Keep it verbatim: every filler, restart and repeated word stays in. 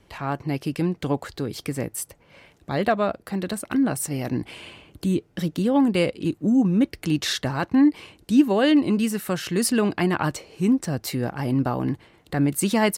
hartnäckigem Druck durchgesetzt. Bald aber könnte das anders werden. Die Regierungen der E U-Mitgliedstaaten, die wollen in diese Verschlüsselung eine Art Hintertür einbauen, damit Sicherheitsbehörden